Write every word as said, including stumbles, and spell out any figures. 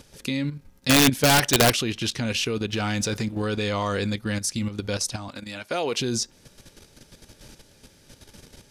game. And in fact, it actually just kind of showed the Giants, I think, where they are in the grand scheme of the best talent in the N F L, which is